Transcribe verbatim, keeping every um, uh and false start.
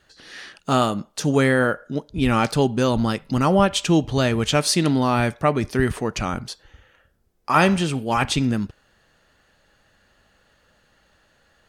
Um, to where, you know, I told Bill, I'm like, when I watch Tool play, which I've seen them live probably three or four times, I'm just watching them.